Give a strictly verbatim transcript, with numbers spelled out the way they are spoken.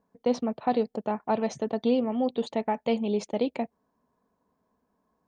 Et esmalt harjutada, arvestada kliimamuutustega, tehniliste riketega.